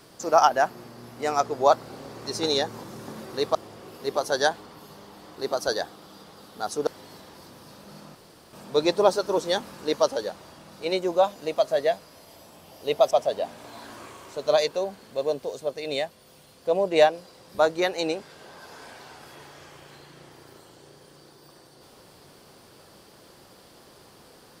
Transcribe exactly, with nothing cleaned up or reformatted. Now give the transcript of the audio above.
sudah ada yang aku buat di sini ya. Lipat, lipat saja, lipat saja. Nah, sudah. Begitulah seterusnya, lipat saja. Ini juga lipat saja, lipat-lipat saja. Setelah itu berbentuk seperti ini ya. Kemudian bagian ini